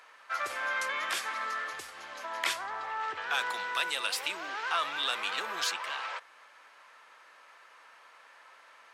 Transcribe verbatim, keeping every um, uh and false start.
Acompanya l'estiu amb la millor música.